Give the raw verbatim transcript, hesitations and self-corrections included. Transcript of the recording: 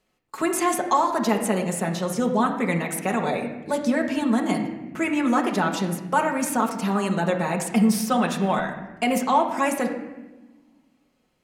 Quince has all the jet-setting essentials you'll want for your next getaway, like European linen, premium luggage options, buttery soft Italian leather bags, and so much more. And is all priced at...